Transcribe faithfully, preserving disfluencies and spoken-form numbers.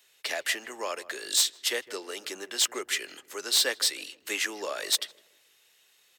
Captioned eroticas. Check the link in the description for the sexy visualized.